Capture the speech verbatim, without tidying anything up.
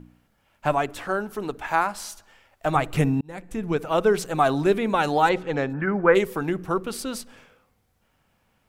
Have I turned from the past? Am I connected with others? Am I living my life in a new way for new purposes?